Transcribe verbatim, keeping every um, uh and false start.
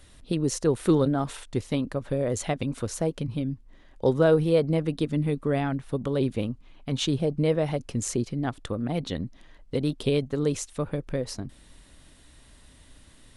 He was still fool enough to think of her as having forsaken him, although he had never given her ground for believing, and she had never had conceit enough to imagine, that he cared the least for her person.